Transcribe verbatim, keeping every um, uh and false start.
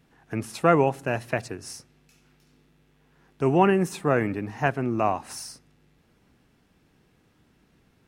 and throw off their fetters. The one enthroned in heaven laughs.